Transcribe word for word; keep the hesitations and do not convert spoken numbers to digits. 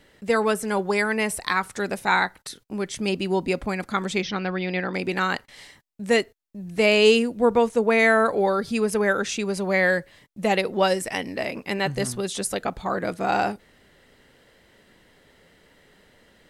there was an awareness after the fact, which maybe will be a point of conversation on the reunion or maybe not, that they were both aware, or he was aware or she was aware that it was ending, and that mm-hmm. this was just like a part of a